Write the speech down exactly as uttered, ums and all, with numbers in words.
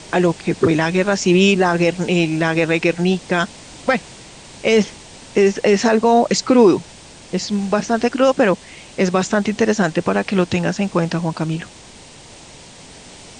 a lo que fue la guerra civil, la guerra, eh, la guerra de Guernica. Bueno, es, es, es algo, es crudo, es bastante crudo, pero es bastante interesante para que lo tengas en cuenta, Juan Camilo.